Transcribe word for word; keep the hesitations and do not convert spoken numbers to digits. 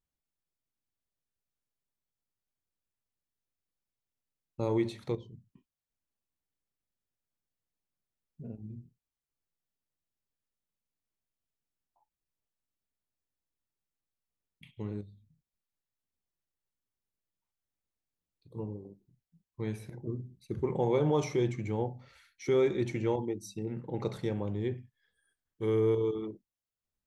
Ah oui, TikTok. Mhm. Ouais, c'est cool. Oui, c'est cool. C'est cool. En vrai, moi, je suis étudiant. Je suis étudiant en médecine en quatrième année. Euh,